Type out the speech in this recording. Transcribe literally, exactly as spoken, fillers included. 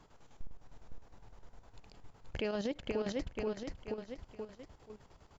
приложить приложить приложить приложить приложить